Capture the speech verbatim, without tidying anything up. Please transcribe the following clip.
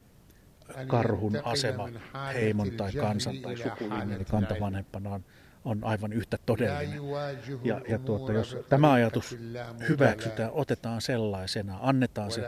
karhun asema heimon tai kansan tai sukulinjan eli kantavanhempana on, on aivan yhtä todellinen. Ja, ja tuota, jos tämä ajatus hyväksytään, otetaan sellaisena, annetaan se